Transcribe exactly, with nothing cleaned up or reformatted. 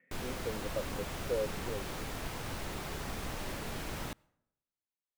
These things are back to the third degree.